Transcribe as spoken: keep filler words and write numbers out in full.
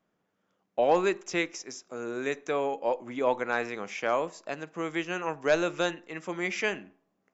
All it takes is a little reorganising of shelves and the provision of relevant information